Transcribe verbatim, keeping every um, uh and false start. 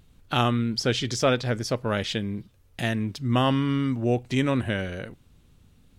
Um, so she decided to have this operation, and Mum walked in on her